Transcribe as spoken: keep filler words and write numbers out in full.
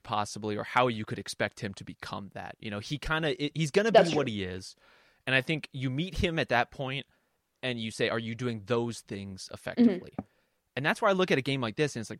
possibly, or how you could expect him to become that. You know, he kind of he's going to be That's what true. he is, and I think you meet him at that point, and you say, "Are you doing those things effectively?" Mm-hmm. And that's where I look at a game like this, and it's like,